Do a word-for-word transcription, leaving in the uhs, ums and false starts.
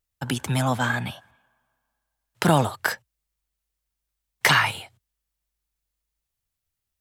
a být milovány. Prolog. Kai.